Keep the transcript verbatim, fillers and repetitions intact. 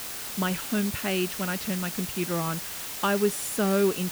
my homepage when I turned my computer on. I was so into